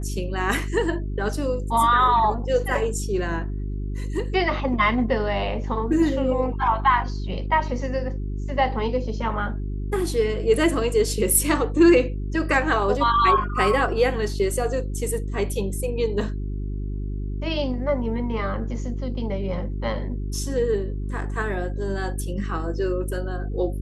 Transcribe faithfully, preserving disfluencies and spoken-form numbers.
情啦，然后就哇、wow, 就在一起了。这个很难得哎，从初中到大学，大学是这个是在同一个学校吗？大学也在同一间学校，对，就刚好我就排排到一样的学校，就其实还挺幸运的。所以那你们俩就是注定的缘分。是他他人真的挺好的，就真的我